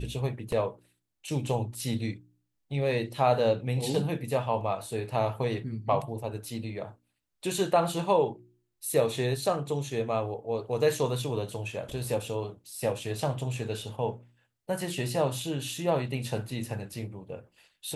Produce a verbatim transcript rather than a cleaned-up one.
就是会比较注重纪律，因为他的名声哦，会比较好嘛，所以他会嗯哼，保护他的纪律啊。就是当时候小学上中学嘛，我我我在说的是我的中学啊，就是小时候小学上中学的时候，那些学校是需要一定成绩才能进入的。